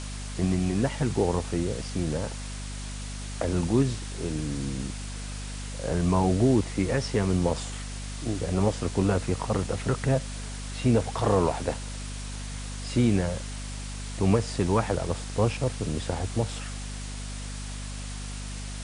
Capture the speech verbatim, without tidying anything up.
ان من الناحيه الجغرافيه سيناء الجزء الموجود في اسيا من مصر، لان يعني مصر كلها في قاره افريقيا، سيناء في قاره لوحدها. سيناء تمثل واحد على ستاشر من مساحه مصر.